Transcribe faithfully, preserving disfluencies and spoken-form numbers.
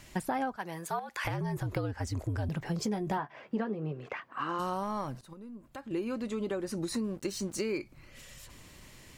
쌓여가면서 다양한 성격을 가진 공간으로 변신한다. 이런 의미입니다. 아, 저는 딱 레이어드 존이라 그래서 무슨 뜻인지